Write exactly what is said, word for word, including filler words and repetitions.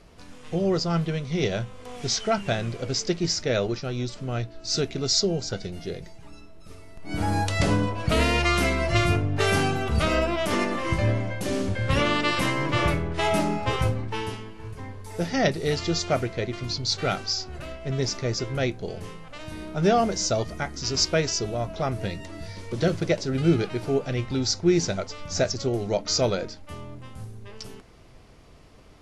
Or, as I'm doing here, the scrap end of a sticky scale which I used for my circular saw setting jig. The head is just fabricated from some scraps, in this case of maple, and the arm itself acts as a spacer while clamping, but don't forget to remove it before any glue squeeze out sets it all rock solid.